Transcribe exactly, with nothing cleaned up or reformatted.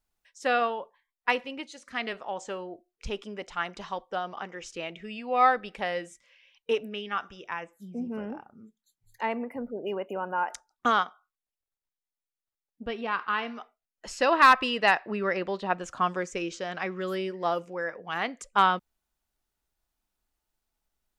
So I think it's just kind of also taking the time to help them understand who you are, because it may not be as easy mm-hmm. for them. I'm completely with you on that. Uh, but yeah, I'm so happy that we were able to have this conversation. I really love where it went. Um,